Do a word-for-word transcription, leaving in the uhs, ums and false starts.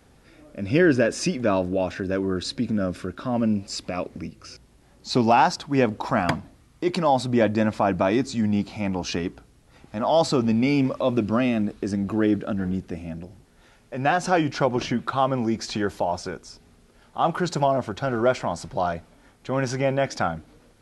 And here's that seat valve washer that we were speaking of for common spout leaks. So last we have crown. It can also be identified by its unique handle shape. And also the name of the brand is engraved underneath the handle. And that's how you troubleshoot common leaks to your faucets. I'm Chris Tavano for Tundra Restaurant Supply. Join us again next time.